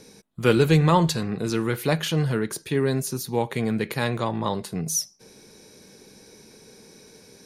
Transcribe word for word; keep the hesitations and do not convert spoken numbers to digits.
The living mountain is a reflection her experiences walking in the Cairngorm Mountains.